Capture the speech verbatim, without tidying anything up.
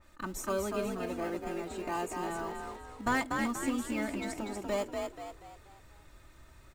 I'm slowly getting rid of everything, as you guys know. But we'll see here in just a little bit.